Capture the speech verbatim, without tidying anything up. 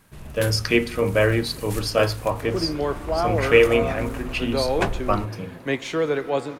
They escaped from various oversized pockets, some trailing handkerchiefs or bunting. Make sure that it wasn't